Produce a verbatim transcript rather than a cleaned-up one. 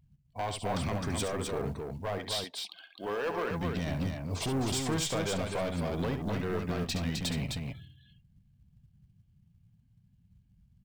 Osborne Humphrey's article writes, wherever it began, the flu was first identified in the late winter of nineteen eighteen.